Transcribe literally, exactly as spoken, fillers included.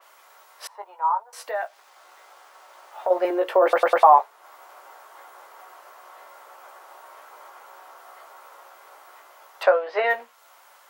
sitting on the step, holding the torso tall. Toes in,